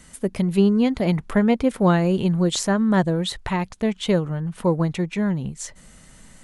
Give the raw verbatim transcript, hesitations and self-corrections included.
the convenient and primitive way in which some mothers packed their children for winter journeys.